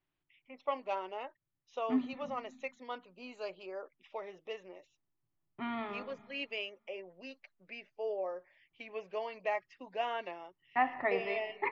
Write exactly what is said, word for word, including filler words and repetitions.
He's from Ghana. So mm-hmm. he was on a six-month visa here for his business. Mm. He was leaving a week before he was going back to Ghana. That's crazy. And